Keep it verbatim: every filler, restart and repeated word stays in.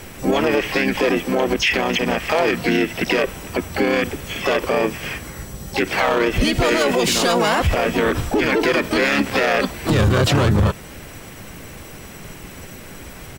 One of the things that is more of a challenge than I thought it'd be is to get a good set of guitarists, people that will you know, show up, or you know, get a band that. Yeah, that's right, Mark.